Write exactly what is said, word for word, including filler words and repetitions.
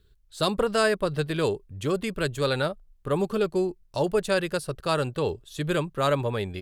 సంప్రదాయ పద్ధతిలో జ్యోతి ప్రజ్వలన, ప్రముఖులకు ఔపచారిక సత్కారంతో శిబిరం ప్రారంభమైంది.